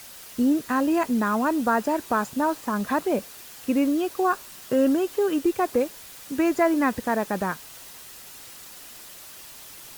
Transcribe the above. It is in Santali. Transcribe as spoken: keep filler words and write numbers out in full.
ᱤᱧ ᱟᱞᱮᱭᱟᱜ ᱱᱟᱣᱟᱱ ᱵᱟᱡᱟᱨ ᱯᱟᱥᱱᱟᱣ ᱥᱟᱸᱜᱷᱟᱨ ᱨᱮ ᱠᱤᱨᱤᱧᱤᱭᱟᱹ ᱠᱚᱣᱟᱜ ᱟᱹᱱᱟᱹᱭᱠᱟᱹᱣ ᱤᱫᱤ ᱠᱟᱛᱮ ᱵᱮᱡᱟᱨᱤᱧ ᱟᱴᱠᱟᱨ ᱟᱠᱟᱫᱟ ᱾